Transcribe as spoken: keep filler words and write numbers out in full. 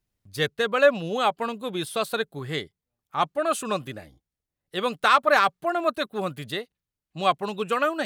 ଯେତେବେଳେ ମୁଁ ଆପଣଙ୍କୁ ବିଶ୍ୱାସରେ କୁହେ, ଆପଣ ଶୁଣନ୍ତି ନାହିଁ, ଏବଂ ତା'ପରେ ଆପଣ ମୋତେ କୁହନ୍ତି ଯେ ମୁଁ ଆପଣଙ୍କୁ ଜଣାଉନାହିଁ।